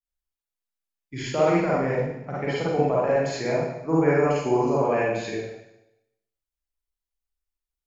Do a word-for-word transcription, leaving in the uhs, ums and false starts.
Històricament, aquesta competència prové dels furs de València.